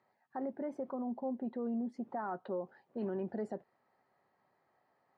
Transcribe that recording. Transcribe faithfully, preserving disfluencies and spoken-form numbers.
Alle prese con un compito inusitato in un'impresa